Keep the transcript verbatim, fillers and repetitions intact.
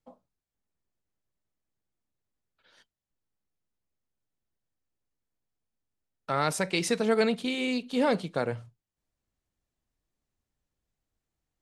Ah, saquei. Você tá jogando em que, que rank, cara?